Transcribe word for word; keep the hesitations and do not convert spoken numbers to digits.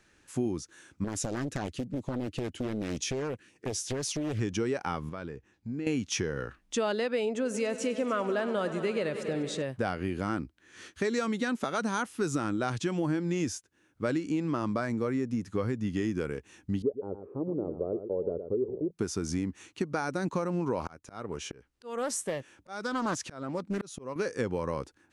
فوز مثلا تاکید میکنه که توی نیچر استرس روی هجای اوله. نیچر. جالب، این جزئیاتیه که معمولا نادیده گرفته میشه. دقیقاً. خیلی‌ها میگن فقط حرف بزن، لهجه مهم نیست. ولی این منبع انگار یه دیدگاه دیگه‌ای داره. میگه از همون اول عادت‌های خوب بسازیم که بعداً کارمون راحت‌تر باشه. درسته. بعداً هم از کلمات میره سراغ عبارات.